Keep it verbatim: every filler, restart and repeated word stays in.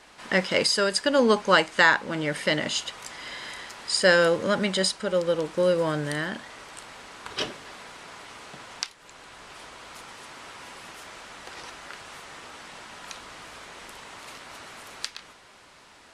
Okay, so it's going to look like that when you're finished. So let me just put a little glue on that.